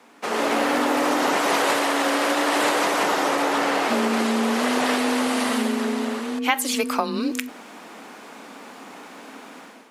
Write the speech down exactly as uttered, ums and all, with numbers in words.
Herzlich willkommen.